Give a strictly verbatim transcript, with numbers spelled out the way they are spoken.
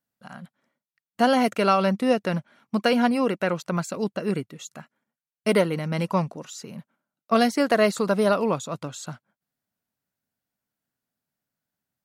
Tällä hetkellä olen työtön, mutta ihan juuri perustamassa uutta yritystä. Edellinen meni konkurssiin. Olen siltä reissulta vielä ulosotossa.